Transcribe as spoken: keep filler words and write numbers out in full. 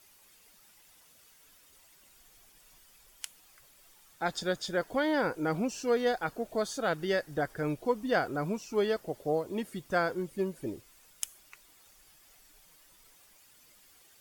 Akyerɛkyerɛ kwan a n'ahosuo yɛ akokɔ sradeɛ da kanko bi a n'ahosuo yɛ kɔkɔɔ ne fitaa mfimfini.